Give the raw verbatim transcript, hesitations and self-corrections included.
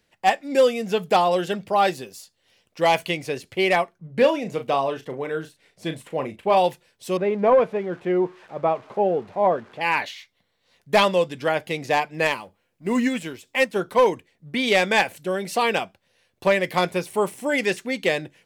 at millions of dollars in prizes. DraftKings has paid out billions of dollars to winners since twenty twelve, so they know a thing or two about cold, hard cash. Download the DraftKings app now. New users enter code B M F during sign-up. Play in a contest for free this weekend